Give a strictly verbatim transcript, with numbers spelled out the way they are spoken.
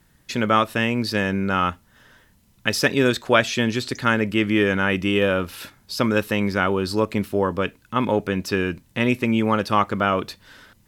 about things, and uh, I sent you those questions just to kind of give you an idea of some of the things I was looking for, but I'm open to anything you want to talk about.